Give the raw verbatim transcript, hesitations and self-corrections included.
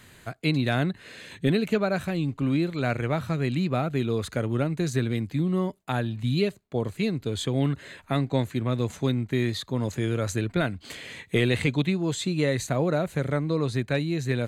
en Irán, en el que baraja incluir la rebaja del I V A de los carburantes del veintiuno al diez por ciento, según han confirmado fuentes conocedoras del plan. El Ejecutivo sigue a esta hora cerrando los detalles de la